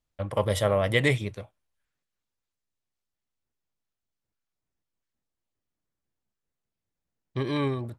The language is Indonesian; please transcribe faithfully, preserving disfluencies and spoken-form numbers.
yang profesional aja deh gitu. Mm-mm,